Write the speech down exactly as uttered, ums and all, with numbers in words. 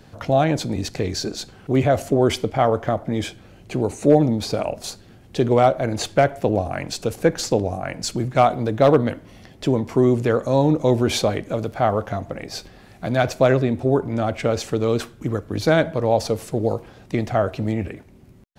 Clients in these cases, we have forced the power companies to reform themselves, to go out and inspect the lines, to fix the lines. We've gotten the government to improve their own oversight of the power companies. And that's vitally important, not just for those we represent, but also for the entire community.